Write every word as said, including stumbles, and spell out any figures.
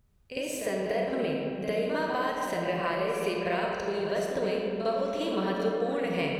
इस संदर्भ में दइमाबाद संग्रहालय से प्राप्त हुई वस्तुएं बहुत ही महत्वपूर्ण हैं।